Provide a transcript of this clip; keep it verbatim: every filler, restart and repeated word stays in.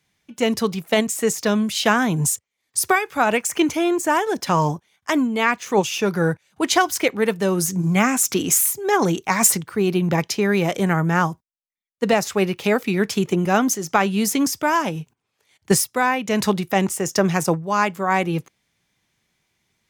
Dental Defense System shines. Spry products contain xylitol, a natural sugar which helps get rid of those nasty, smelly, acid-creating bacteria in our mouth. The best way to care for your teeth and gums is by using Spry. The Spry Dental Defense System has a wide variety of